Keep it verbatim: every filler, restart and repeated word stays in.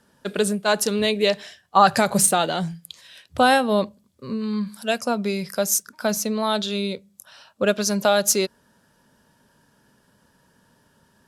prezentacijom negdje, a kako sada? Pa evo, m, rekla bih kad, kad si mlađi u reprezentaciji